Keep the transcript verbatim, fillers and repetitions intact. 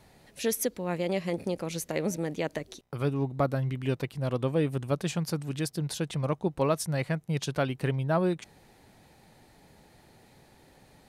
Wszyscy Puławianie chętnie korzystają z mediateki. Według badań Biblioteki Narodowej w dwa tysiące dwudziestym trzecim roku Polacy najchętniej czytali kryminały,